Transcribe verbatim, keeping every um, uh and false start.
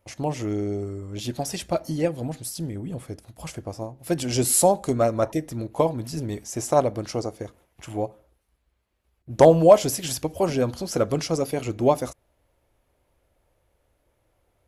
Franchement, je j'y ai pensé, je sais pas, hier, vraiment, je me suis dit, mais oui, en fait, pourquoi je fais pas ça? En fait, je, je sens que ma, ma tête et mon corps me disent, mais c'est ça la bonne chose à faire, tu vois. Dans moi, je sais que je sais pas pourquoi, j'ai l'impression que c'est la bonne chose à faire, je dois faire ça.